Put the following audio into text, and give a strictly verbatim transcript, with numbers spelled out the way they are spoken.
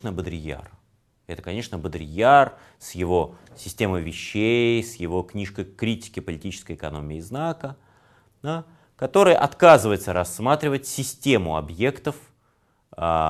Бодрияр. Это, конечно, Бодрияр с его системой вещей, с его книжкой критики политической экономии знака, да, который отказывается рассматривать систему объектов,